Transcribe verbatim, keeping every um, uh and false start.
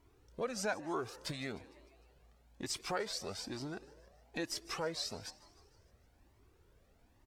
What is that worth to you? It's priceless, isn't it? It's priceless.